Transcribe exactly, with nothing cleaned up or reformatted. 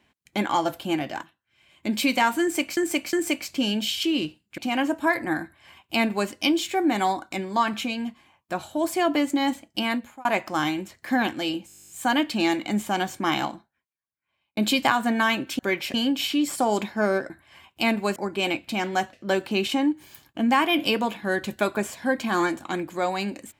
in all of Canada. In two thousand sixteen, she joined Tan as a partner and was instrumental in launching the wholesale business and product lines currently Sunnitan and Sunnismile. In two thousand nineteen, she sold her and was Organic Tan location, and that enabled her to focus her talents on growing